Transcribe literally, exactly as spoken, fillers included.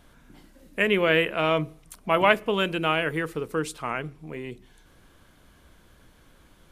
Anyway, um, my wife Belinda and I are here for the first time. We